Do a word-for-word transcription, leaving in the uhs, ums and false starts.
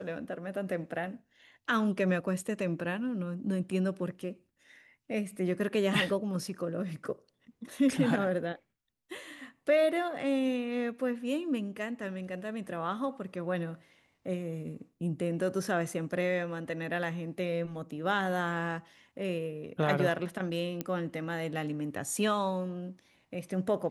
levantarme tan temprano. Aunque me acueste temprano, no, no entiendo por qué. Este, yo creo que ya es algo como psicológico, la Claro. verdad. Pero, eh, pues bien, me encanta, me encanta mi trabajo porque, bueno, eh, intento, tú sabes, siempre mantener a la gente motivada, eh, Claro. ayudarles también con el tema de la alimentación, este, un poco.